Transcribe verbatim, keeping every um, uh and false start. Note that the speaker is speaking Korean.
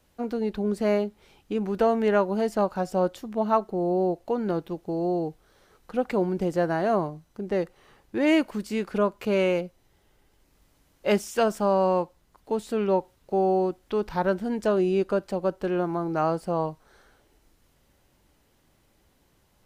쌍둥이 동생 이 무덤이라고 해서 가서 추모하고 꽃 넣어두고 그렇게 오면 되잖아요. 근데 왜 굳이 그렇게 애써서 꽃을 넣고 또 다른 흔적 이것 저것들을 막 넣어서